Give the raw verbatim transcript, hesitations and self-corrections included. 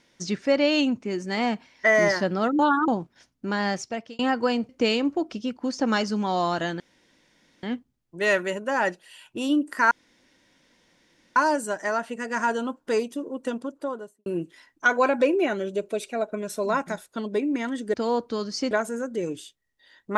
diferentes, né? Isso é É, normal. Mas para quem aguenta tempo, o que que custa mais uma hora, né? é verdade. E em casa, ela fica agarrada no peito o tempo todo, assim. Agora bem menos, depois que ela começou lá, tá ficando bem menos, gra- Tô todo esse graças a Deus.